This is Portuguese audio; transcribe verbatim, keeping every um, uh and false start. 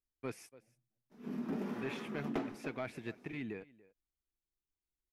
Você... Deixa eu te perguntar, você gosta de trilha?